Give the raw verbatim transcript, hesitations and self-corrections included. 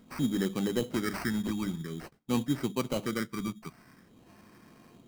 Compatibile con le vecchie versioni di Windows, non più supportate dal produttore.